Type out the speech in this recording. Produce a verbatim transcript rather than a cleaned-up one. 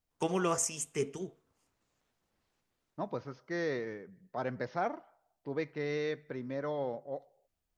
¿Cómo lo hiciste tú? No, pues es que para empezar, tuve que primero o-